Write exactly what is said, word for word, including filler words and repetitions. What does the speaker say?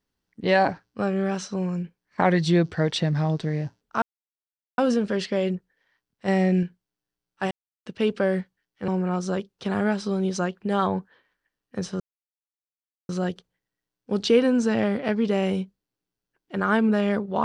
Yeah. Let me wrestle. And how did you approach him? How old were you? I, I was in first grade, and I had the paper, and I was like, can I wrestle? And he's like, no. And so I was like, well, Jaden's there every day, and I'm there watching.